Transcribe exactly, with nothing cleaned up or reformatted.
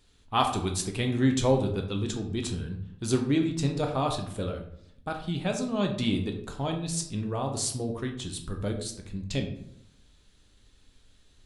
Afterwards, the kangaroo told her that the little bittern is a really tender-hearted fellow, but he has an idea that kindness in rather small creatures provokes the contempt.